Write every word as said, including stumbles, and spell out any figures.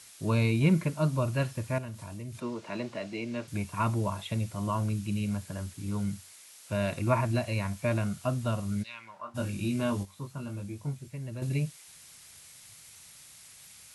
ويمكن أكبر درس فعلا اتعلمته اتعلمت قد إيه الناس بيتعبوا عشان يطلعوا مية جنيه مثلا في اليوم. فالواحد لأ يعني فعلا قدر النعمة وقدر القيمة، وخصوصا لما بيكون في سن بدري